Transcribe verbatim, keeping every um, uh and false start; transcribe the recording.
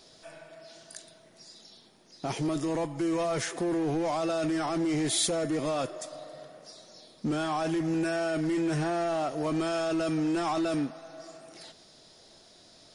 أحمد ربي وأشكره على نعمه السابغات ما علمنا منها وما لم نعلم،